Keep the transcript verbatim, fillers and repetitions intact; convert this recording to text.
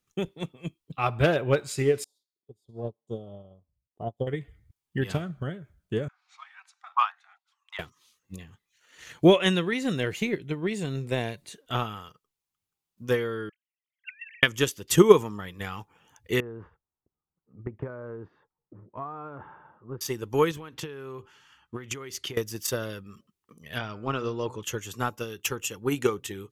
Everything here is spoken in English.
I bet. What? See, it's it's what uh, five thirty your yeah. time, right? Yeah. So yeah, it's about my time. Yeah, yeah. Well, and the reason they're here, the reason that uh, they're have just the two of them right now is because uh, let's see, the boys went to Rejoice Kids. It's a uh, one of the local churches, not the church that we go to.